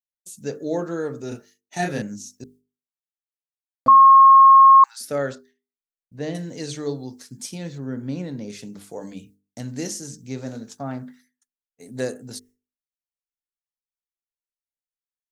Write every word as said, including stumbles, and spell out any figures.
the order of the heavens, the stars, then Israel will continue to remain a nation before me. And this is given at a time that the